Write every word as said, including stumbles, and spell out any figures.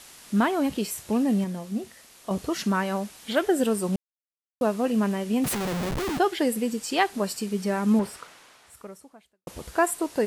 Mają jakiś wspólny mianownik? Otóż mają. Żeby zrozumieć, że siła woli ma najwięcej reguł, dobrze jest wiedzieć, jak właściwie działa mózg. Skoro słuchasz tego podcastu, to